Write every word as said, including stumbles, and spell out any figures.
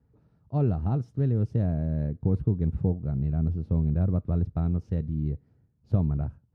aller helst vil jeg jo se Kolskogen foran i denne sesongen. Det hadde vært veldig spennende å se de sammen der.